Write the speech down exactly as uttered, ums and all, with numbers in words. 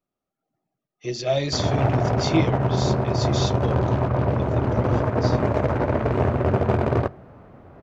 His eyes filled with tears as he spoke of the Prophet.